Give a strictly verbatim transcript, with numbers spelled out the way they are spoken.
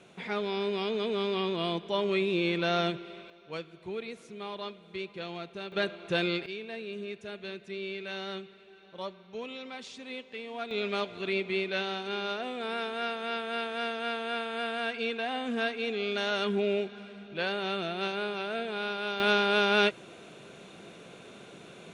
طويلا واذكر اسم ربك وتبتل إليه تبتيلا رب المشرق والمغرب لا إله إلا هو لا